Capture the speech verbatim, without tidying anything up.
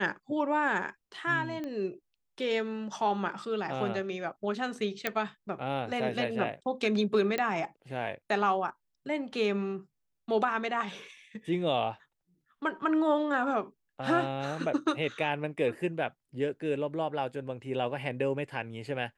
อ่ะพูดว่าถ้าเล่นเกมคอมอ่ะคือหลายคนจะมีแบบ motion sick ใช่ปะแบบเล่นเล่นแบบพวกเกมยิงปืนไม่ได้อ่ะใช่แต่เราอ่ะเล่นเกมโมบ้าไม่ได้จริงเหรอมันมันงงอ่ะแบบฮะแบบเหตุการณ์มันเกิดขึ้นแบบเยอะเกินรอบๆเราจนบางทีเราก็แฮนเดิลไม่ทันงี้ใช่ไหม